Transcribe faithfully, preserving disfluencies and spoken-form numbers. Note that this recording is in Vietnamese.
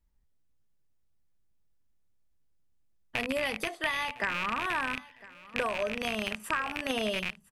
Hình như là chất da có à, độ nè, phong nè,